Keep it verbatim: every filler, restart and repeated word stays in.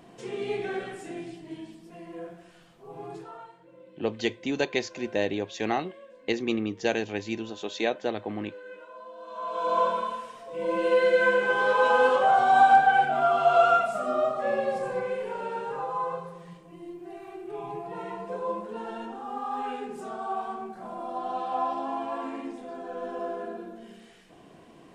L'objectiu d'aquest criteri opcional és minimitzar els residus associats a la comunicació.